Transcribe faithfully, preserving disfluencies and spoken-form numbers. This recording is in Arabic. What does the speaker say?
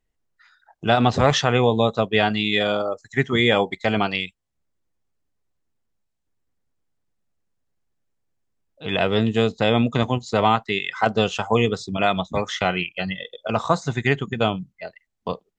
لا، ما اتفرجش عليه والله. طب يعني آه، فكرته ايه او بيتكلم عن ايه؟ الافنجرز تقريبا ممكن اكون سمعت حد رشحه لي، بس ما لا ما اتفرجش عليه يعني. لخص لي فكرته كده يعني.